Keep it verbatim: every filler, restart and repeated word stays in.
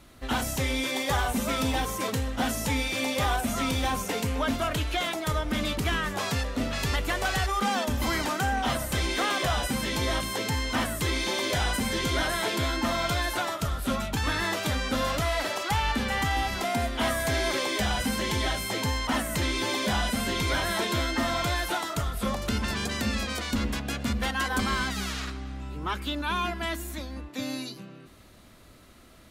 Así, así, así, así, así, así. Puertorriqueño, dominicano, metiéndole duro, fuimos, ¿no? Así, así, así, así, así, metiéndole sabroso, metiéndole. Así, así, así, así, así, metiéndole sabroso. De nada más imaginarme sin